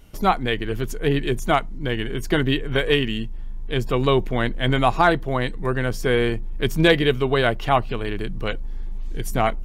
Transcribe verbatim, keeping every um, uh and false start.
It's not negative. It's eight. It's not negative. It's going to be the eighty is the low point, and then the high point we're going to say it's negative the way I calculated it, but it's not